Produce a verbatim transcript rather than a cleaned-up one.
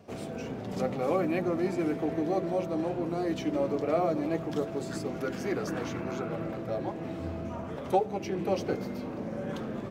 Dakle, ove njegove izjave koliko god možda mogu naići na odobravanje nekoga ko se solidarizira s našim državama tamo, toliko će im to štetiti.